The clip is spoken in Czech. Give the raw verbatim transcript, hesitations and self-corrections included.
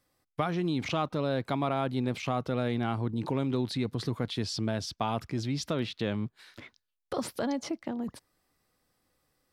Vážení přátelé, kamarádi, nepřátelé i náhodní kolem jdoucí a posluchači, jsme zpátky s výstavištěm. To jste nečekali.